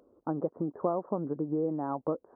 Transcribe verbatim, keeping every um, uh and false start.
I'm getting twelve hundred a year now, but